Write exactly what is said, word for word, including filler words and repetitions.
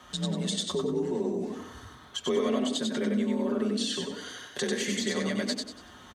městsko Louisville, spojovanou s centrem New Orleansu, především s jeho Německem.